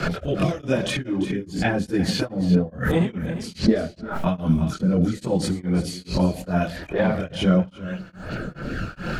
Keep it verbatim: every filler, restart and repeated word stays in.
Well, part of that too is as they sell more units. Yeah. Um, you know, we sold some units off that, yeah. off that show.